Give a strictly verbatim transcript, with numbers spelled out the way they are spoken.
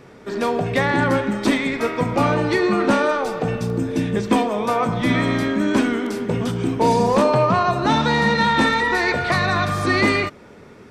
There's no guarantee that the one you love is gonna love you. Oh, loving eyes they cannot see.